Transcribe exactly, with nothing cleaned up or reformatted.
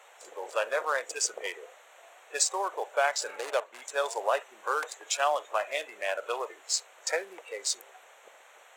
I never anticipated. Historical facts and made-up details alike converged to challenge my handyman abilities. Tell me, Casey.